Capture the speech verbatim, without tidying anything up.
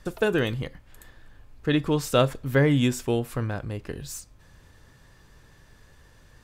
a feather in here. Pretty cool stuff, very useful for map makers.